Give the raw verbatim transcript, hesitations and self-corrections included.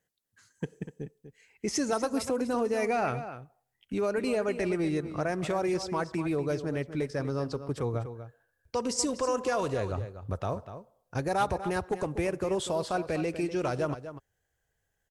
इससे ज्यादा कुछ थोड़ी ना हो जाएगा। You already have a television और आई एम श्योर ये स्मार्ट टीवी होगा, इसमें नेटफ्लिक्स, अमेज़न सब कुछ होगा, तो अब इससे ऊपर और क्या हो जाएगा बताओ? अगर आप अपने आप को कंपेयर करो सौ साल पहले के जो राजा